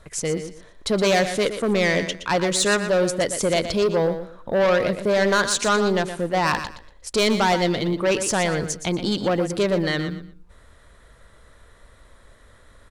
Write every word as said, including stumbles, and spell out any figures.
till they are fit for marriage, either serve those that sit at table, or, if they are not strong enough for that, stand by them in great silence and eat what is given them.